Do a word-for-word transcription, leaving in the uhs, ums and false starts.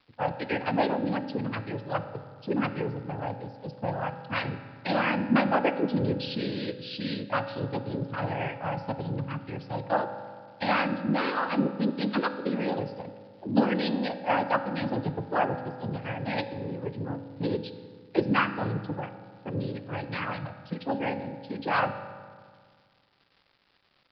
She might use it for this is for a time. And my mother continued, she, she actually did the entire uh, seven and a half year cycle. And now I'm thinking I'm not being realistic. Learning uh, documents I did before, which was in the, uh, the original page, is not going to work for me right now. I have two children and two jobs.